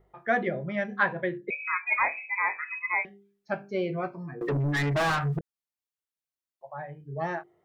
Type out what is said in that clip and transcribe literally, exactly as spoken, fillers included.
ก็เดี๋ยวไม่งั้นอาจจะไปชัดเจนว่าตรงไหนเป็นยังไงบ้างออกไปหรือว่า